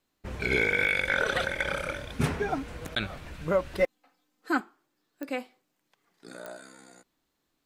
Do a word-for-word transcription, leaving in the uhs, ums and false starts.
We're okay. Huh. Okay.